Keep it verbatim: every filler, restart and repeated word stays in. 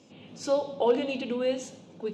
So all you need to do is